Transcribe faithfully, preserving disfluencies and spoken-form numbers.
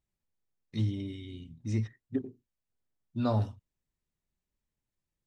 Y, y sí, yo- no,